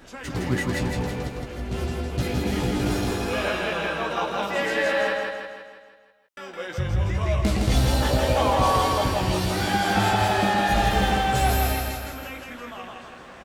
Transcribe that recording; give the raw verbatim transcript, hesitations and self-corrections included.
是不会输钱的。